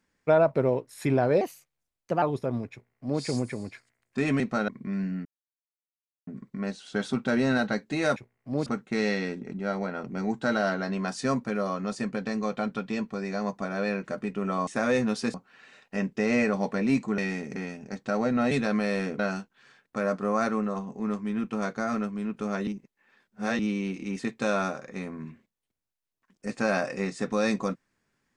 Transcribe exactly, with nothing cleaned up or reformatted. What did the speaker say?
rara, pero si la ves, te va a gustar mucho, mucho, mucho, mucho. Sí, me, para, mm, me resulta bien atractiva Mucho. porque yo, bueno, me gusta la, la animación, pero no siempre tengo tanto tiempo, digamos, para ver el capítulo, ¿sabes? No sé, enteros o películas. Eh, eh, está bueno ahí, dame para, para probar unos, unos minutos acá, unos minutos allí. Ah, y, y si esta, em, esta eh, se puede encontrar